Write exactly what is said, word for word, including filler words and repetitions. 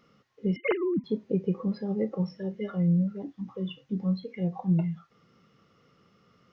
Les stéréotypes étaient conservés pour servir à une nouvelle impression identique à la première.